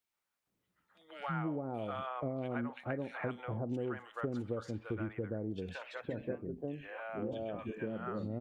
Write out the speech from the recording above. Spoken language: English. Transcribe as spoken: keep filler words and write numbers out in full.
Wow. Wow. Um, um, I don't, I, don't, I have no, I have no Friends reference for he said that either. Check that. Yeah. Yeah. yeah. yeah. yeah.